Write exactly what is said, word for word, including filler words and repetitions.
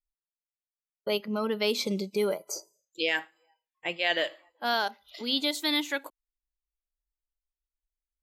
like, motivation to do it. Yeah, I get it. Uh, we just finished recording.